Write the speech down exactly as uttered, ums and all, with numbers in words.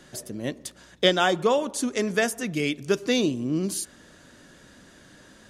Testament, and I go to investigate the things